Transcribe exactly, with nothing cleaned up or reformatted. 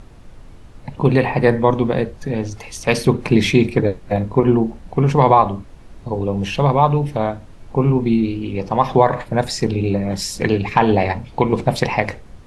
كل الحاجات برضو بقت تحس تحسه كليشيه كده، يعني كله كله شبه بعضه، او لو مش شبه بعضه فكله بيتمحور في نفس ال- الحلة، يعني كله في نفس الحاجة.